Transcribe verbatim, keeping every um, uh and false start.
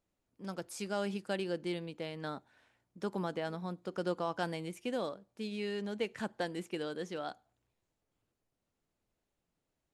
なんか違う光が出るみたいな、どこまであの本当かどうかわかんないんですけど、っていうので買ったんですけど、私は。